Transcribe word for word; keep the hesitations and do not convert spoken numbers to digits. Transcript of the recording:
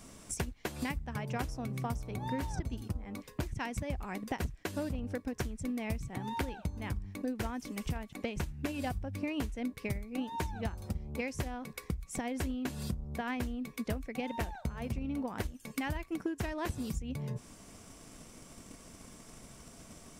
Connect the hydroxyl and phosphate groups to B, and nucleotides they are the best, coding for proteins in their assembly. Now, move on to nitrogen base, made up of purines and purines. You got uracil, cytosine, thymine, and don't forget about iodine and guanine. Now that concludes our lesson, you see.